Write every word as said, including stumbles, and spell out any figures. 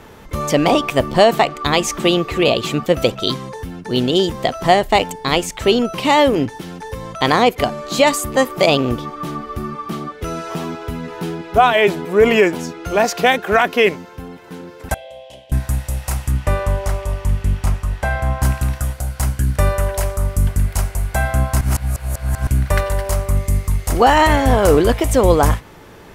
To make the perfect ice cream creation for Vicky, we need the perfect ice cream cone. And I've got just the thing. That is brilliant. Let's get cracking. Wow, look at all that